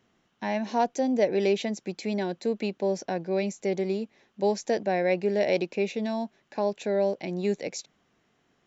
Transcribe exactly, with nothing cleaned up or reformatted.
I am heartened that relations between our two peoples are growing steadily bolstered by regular educational cultural and youth exchanges